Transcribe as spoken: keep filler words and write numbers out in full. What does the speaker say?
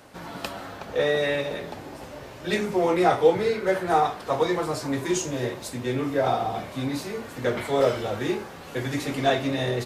Ε, Λίγη υπομονή ακόμη μέχρι να, τα πόδια μας να συνηθίσουν στην καινούργια κίνηση, στην κατηφόρα δηλαδή, επειδή ξεκινάει και είναι